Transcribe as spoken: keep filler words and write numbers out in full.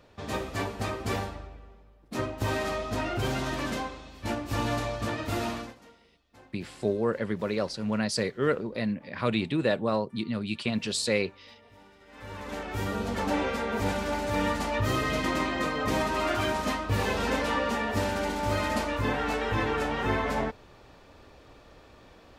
before everybody else. And when I say early, and how do you do that? Well, you know, you can't just say,